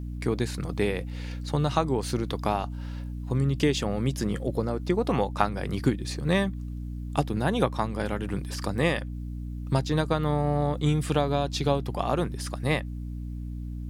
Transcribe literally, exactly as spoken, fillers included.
況ですので、そんなハグをするとかコミュニケーションを密に行うっていうことも考えにくいですよね。あと何が考えられるんですかね。街中のインフラが違うとかあるんですかね。